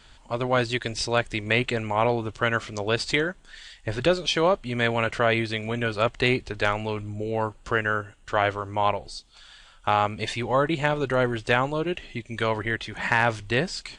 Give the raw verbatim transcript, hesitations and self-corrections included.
Otherwise, you can select the make and model of the printer from the list here. If it doesn't show up, you may want to try using Windows Update to download more printer driver models. Um, if you already have the drivers downloaded, you can go over here to Have Disk,